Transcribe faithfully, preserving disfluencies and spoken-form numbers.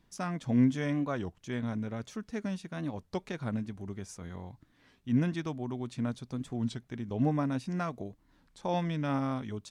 상 정주행과 역주행하느라 출퇴근 시간이 어떻게 가는지 모르겠어요. 있는지도 모르고 지나쳤던 좋은 책들이 너무 많아 신나고 처음이나 요